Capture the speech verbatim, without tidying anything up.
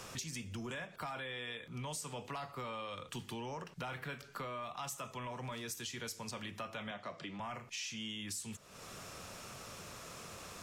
decizii dure, care nu o să vă placă tuturor, dar cred că asta până la urmă este și responsabilitatea mea ca primar și sunt